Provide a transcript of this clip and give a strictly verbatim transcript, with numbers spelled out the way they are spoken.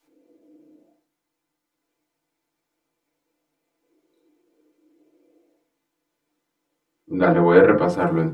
Dale, voy a repasarlo